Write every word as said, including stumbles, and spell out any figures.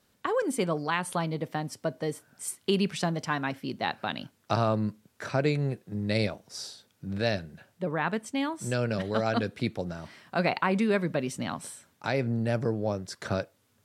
I wouldn't say the last line of defense, but the eighty percent of the time I feed that bunny. Um, cutting nails, then. The rabbit's nails? No, no, we're on to people now. Okay, I do everybody's nails. I have never once cut